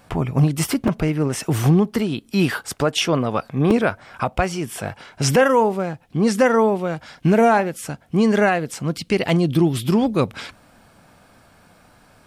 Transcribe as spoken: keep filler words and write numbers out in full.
поле. У них действительно появилась внутри их сплоченного мира оппозиция. Здоровая, нездоровая, нравится, не нравится. Но теперь они друг с другом